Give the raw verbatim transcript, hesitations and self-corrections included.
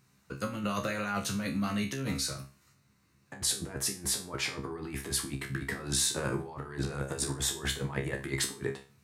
with them, and are they allowed to make money doing so? And so that's in somewhat sharper relief this week because uh, water is a, is a resource that might yet be exploited.